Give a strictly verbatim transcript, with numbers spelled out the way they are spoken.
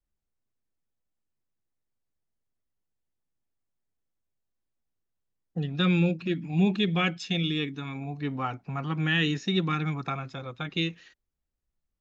एकदम मुंह की मुंह की बात छीन ली, एकदम मुंह की बात। मतलब मैं इसी के बारे में बताना चाह रहा था कि